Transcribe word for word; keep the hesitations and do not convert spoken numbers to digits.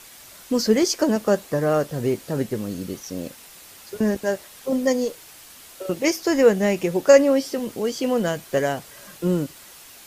もうそれしかなかったら食べ、食べてもいい別に。そんな、そんなに、うんベストではないけど、他に美味しいも、美味しいものあったら、うん、